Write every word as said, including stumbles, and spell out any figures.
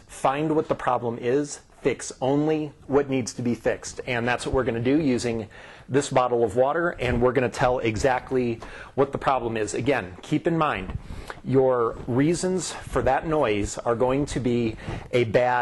find what the problem is, fix only what needs to be fixed. And that's what we're going to do using this bottle of water, and we're going to tell exactly what the problem is. Again, keep in mind, your reasons for that noise are going to be a bad